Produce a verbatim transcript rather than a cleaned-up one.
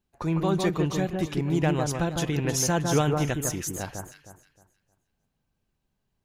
Coinvolge concerti che mirano a spargere il messaggio antirazzista.